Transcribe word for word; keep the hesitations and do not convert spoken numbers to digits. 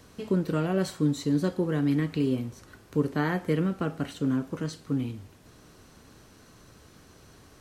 Controla les funcions de cobrament a clients, portada a terme pel personal corresponent.